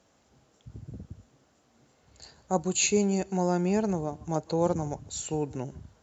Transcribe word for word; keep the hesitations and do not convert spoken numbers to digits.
обучение маломерного моторному судну